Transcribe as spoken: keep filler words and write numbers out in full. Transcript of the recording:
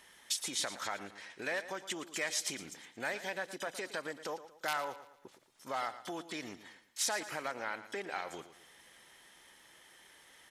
ที่สำคัญและก็จูดแก๊สทิ่มในขณะที่ประเทศตะวันตกกล่าวว่าปูตินใช้พลังงานเป็นอาวุธ